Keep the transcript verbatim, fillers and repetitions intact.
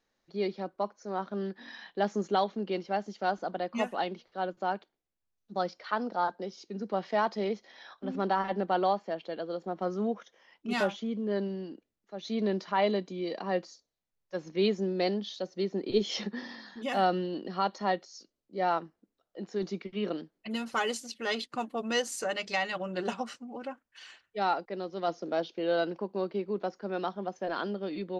hier, ich habe Bock zu machen, lass uns laufen gehen, ich weiß nicht was, aber der Kopf Ja. eigentlich gerade sagt, boah, ich kann gerade nicht, ich bin super fertig und dass Mhm. man da halt eine Balance herstellt, also dass man versucht, die Ja. verschiedenen, verschiedenen Teile, die halt das Wesen Mensch, das Wesen Ich Ja. ähm, hat, halt ja in- zu integrieren. In dem Fall ist es vielleicht Kompromiss, eine kleine Runde laufen, oder? Ja, genau sowas zum Beispiel. Oder dann gucken, okay, gut, was können wir machen, was wäre eine andere Übung?